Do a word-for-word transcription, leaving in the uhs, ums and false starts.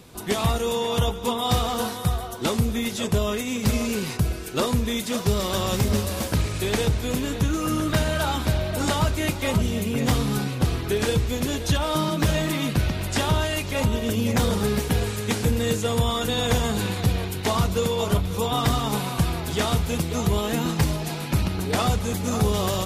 प्यारो रब्बा लंबी जुदाई लंबी जुदाई तेरे बिन दिल मेरा लागे कहीं ना तेरे बिन चाह मेरी जाए कहीं ना कितने ज़माने बाद ओ रब्बा याद तू आया याद तू आया।